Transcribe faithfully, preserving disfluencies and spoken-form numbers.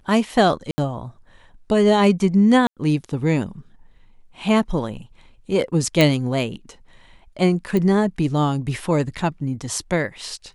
I felt ill, but I did not leave the room. Happily, it was getting late, and could not be long before the company dispersed.